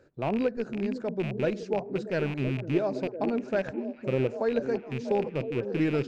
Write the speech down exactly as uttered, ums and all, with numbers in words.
Landelike gemeenskappe bly swak beskerm en die D A sal aanhou veg vir hulle veiligheid en sorg dat oortreders